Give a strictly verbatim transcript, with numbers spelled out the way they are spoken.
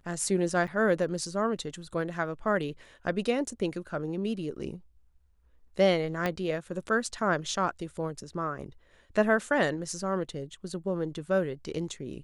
As soon as I heard that Missus Armitage was going to have a party, I began to think of coming immediately. Then an idea for the first time shot through Florence's mind, that her friend, Missus Armitage, was a woman devoted to intrigue.